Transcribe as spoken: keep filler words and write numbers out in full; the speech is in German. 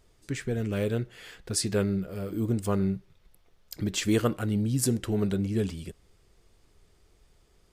Beschwerden leiden, dass sie dann äh, irgendwann mit schweren Anämie-Symptomen dann niederliegen.